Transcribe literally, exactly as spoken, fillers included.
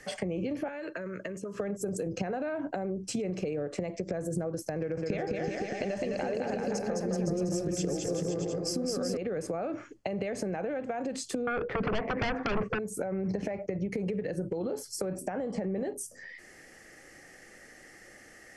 Canadian file. Um, and so, for instance, in Canada, um, T N K or tenecteplase is now the standard of care. And I think Alex probably will switch over sooner or later as well. And there's another advantage to, to tenecteplase, for instance, um, the fact that you can give it as a bolus. So it's done in ten minutes.